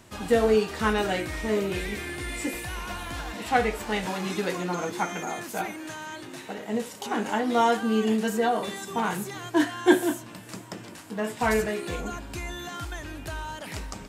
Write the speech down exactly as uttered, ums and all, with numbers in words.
doughy kind of like clay. It's just, it's hard to explain, but when you do it, you know what I'm talking about. So, but, and it's fun. I love kneading the dough. It's fun. The best part of baking.